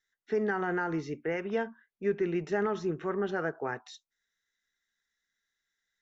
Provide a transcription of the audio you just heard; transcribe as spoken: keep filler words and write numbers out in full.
fent-ne l'anàlisi prèvia i utilitzant els informes adequats.